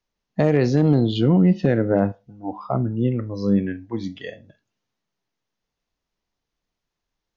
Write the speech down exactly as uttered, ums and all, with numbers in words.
Arraz amenzu i terbaɛt n uxxam n yilemẓiyen n Buzgan.